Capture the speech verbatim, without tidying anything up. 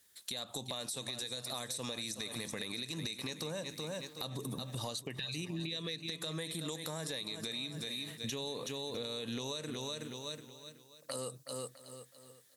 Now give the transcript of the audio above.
कि आपको पाँच सौ की जगह आठ सौ मरीज देखने पड़ेंगे, लेकिन देखने तो है तो है अब अब हॉस्पिटल ही इंडिया में इतने कम है कि लोग कहाँ जाएंगे। गरीब गरीब जो जो लोअर लोअर लोअर